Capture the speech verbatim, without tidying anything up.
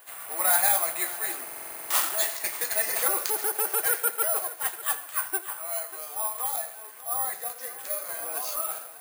But what I have, I give freely. There you go. There you go. All right, brother. All right. All right, y'all take care of it. Bless you.